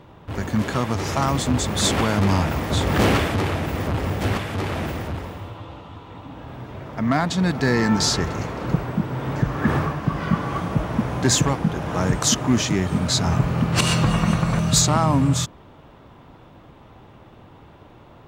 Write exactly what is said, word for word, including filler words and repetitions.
that can cover thousands of square miles. Imagine a day in the city, disrupted by excruciating sound. Sounds